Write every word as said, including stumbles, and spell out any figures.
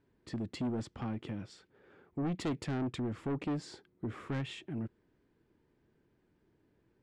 to the T-West Podcast, where we take time to refocus, refresh, and re-